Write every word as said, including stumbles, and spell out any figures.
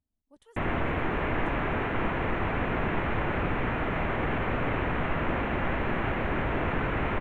What was that?